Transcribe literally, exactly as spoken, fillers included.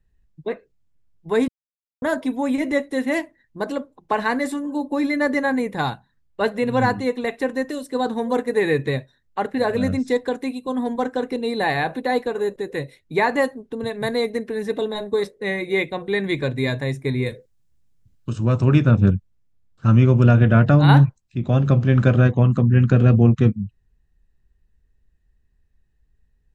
वही वही ना कि वो ये देखते थे, मतलब पढ़ाने से उनको कोई लेना देना नहीं था। बस दिन भर हम्म। आते एक लेक्चर देते, उसके बाद होमवर्क दे देते, और फिर अगले दिन बस। चेक करते कि कौन होमवर्क करके नहीं लाया है, पिटाई कर देते थे। याद है तुमने, मैंने एक दिन प्रिंसिपल मैम को इस, ये कंप्लेन भी कर दिया था इसके लिए। कुछ हुआ थोड़ी था फिर, हम ही को बुला के डांटा उनने हाँ, कि कौन कंप्लेन कर रहा है, कौन कंप्लेन कर रहा है बोल के।